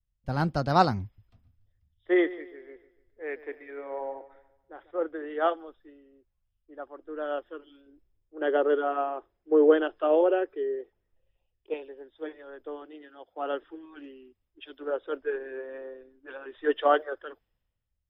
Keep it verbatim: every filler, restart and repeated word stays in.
¿Atalanta te avalan? Sí, sí, sí, sí. He tenido la suerte, digamos, y, y la fortuna de hacer una carrera muy buena hasta ahora, que, que es el sueño de todo niño, ¿no? Jugar al fútbol, y, y yo tuve la suerte de, de los dieciocho años de estar